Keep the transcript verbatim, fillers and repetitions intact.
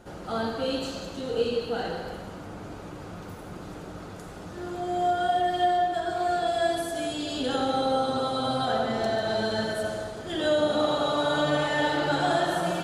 On page two eighty-five.